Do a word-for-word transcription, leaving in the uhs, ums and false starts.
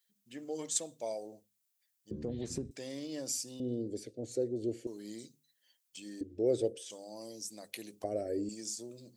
de Morro de São Paulo. Então você tem, assim, você consegue usufruir de boas opções naquele paraíso